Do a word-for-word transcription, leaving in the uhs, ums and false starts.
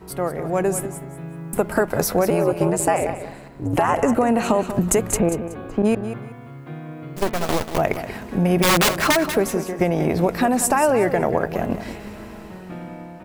story? What is the purpose? What are you looking to say? That is going to help dictate to you what they're going to look like. Maybe what color choices you're going to use, what kind of style you're going to work in.